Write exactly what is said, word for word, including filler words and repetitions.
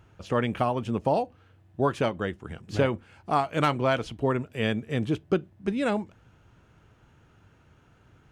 starting college in the fall works out great for him. Right. So, uh, and I'm glad to support him. And and just, but but you know,